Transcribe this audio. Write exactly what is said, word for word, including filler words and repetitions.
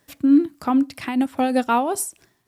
kommt keine Folge raus.